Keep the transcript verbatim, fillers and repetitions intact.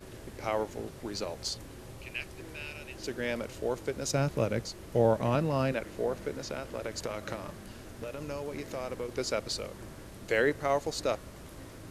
powerful results. Connect with Matt on Instagram at four fitness athletics or online at four fitness athletics dot com. Let him know what you thought about this episode. Very powerful stuff.